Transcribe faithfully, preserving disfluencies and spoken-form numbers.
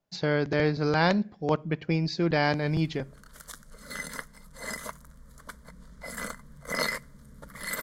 Sir, there is a land port between Sudan and Egypt.